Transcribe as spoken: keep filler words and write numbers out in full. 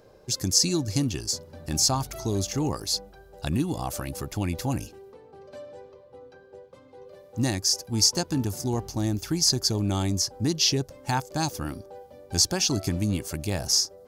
concealed hinges, and soft close drawers, a new offering for twenty twenty. Next, we step into Floor Plan thirty-six oh nine's midship half bathroom, especially convenient for guests.